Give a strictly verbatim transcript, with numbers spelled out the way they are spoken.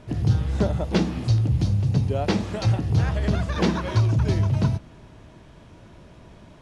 Duck.